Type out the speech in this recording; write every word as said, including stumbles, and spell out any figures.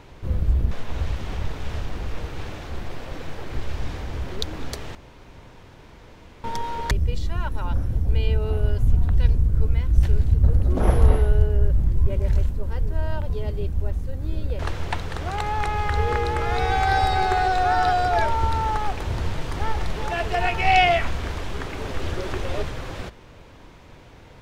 Les pêcheurs, mais euh, c'est tout un commerce tout autour. Euh, il y a les restaurateurs, il y a les poissonniers, il y a...